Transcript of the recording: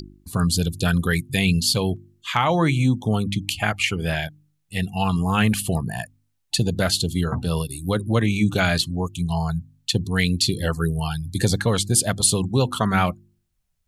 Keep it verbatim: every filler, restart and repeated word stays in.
firms that have done great things. So how are you going to capture that in online format to the best of your ability? What What are you guys working on to bring to everyone? Because, of course, this episode will come out